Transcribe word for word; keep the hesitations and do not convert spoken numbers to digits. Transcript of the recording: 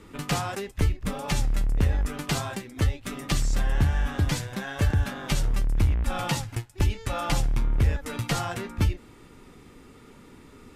Party people, everybody making a sound. People, people, everybody, people.